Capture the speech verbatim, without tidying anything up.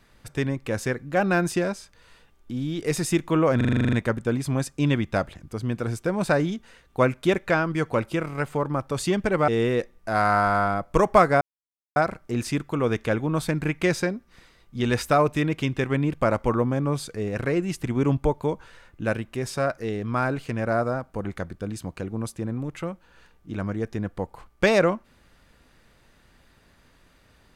tienen que hacer ganancias y ese círculo en el capitalismo es inevitable. Entonces, mientras estemos ahí, cualquier cambio, cualquier reforma, todo siempre va eh, a propagar el círculo de que algunos se enriquecen y el Estado tiene que intervenir para por lo menos eh, redistribuir un poco la riqueza eh, mal generada por el capitalismo, que algunos tienen mucho y la mayoría tiene poco. Pero